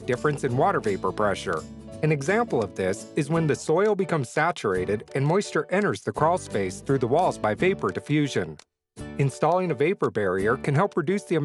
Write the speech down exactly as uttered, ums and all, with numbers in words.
difference in water vapor pressure. An example of this is when the soil becomes saturated and moisture enters the crawl space through the walls by vapor diffusion. Installing a vapor barrier can help reduce the